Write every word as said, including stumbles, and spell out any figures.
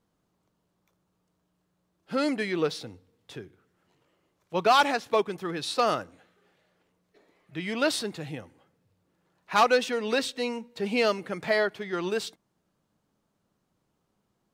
Whom do you listen to? Well, God has spoken through His Son. Do you listen to Him? How does your listening to Him compare to your listening